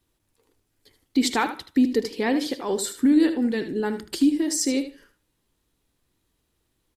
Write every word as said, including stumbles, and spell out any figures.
Die Stadt bietet herrliche Ausflüge um den Langkiecher See.